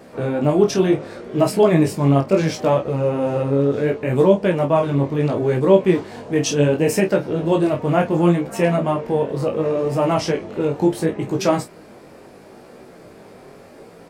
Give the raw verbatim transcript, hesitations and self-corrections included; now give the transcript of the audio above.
E, naučili, naslonjeni smo na tržišta e, Europe, nabavljamo plina u Europi već e, desetak godina po najpovoljnijim cijenama po, za, e, za naše kupce i kućanstvo.